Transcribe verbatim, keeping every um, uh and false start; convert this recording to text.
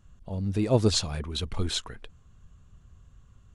On the other side was a postscript.